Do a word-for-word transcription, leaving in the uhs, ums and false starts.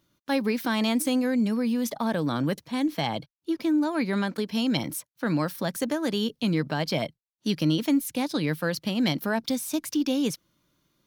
By refinancing your new or used auto loan with PenFed, you can lower your monthly payments for more flexibility in your budget. You can even schedule your first payment for up to sixty days.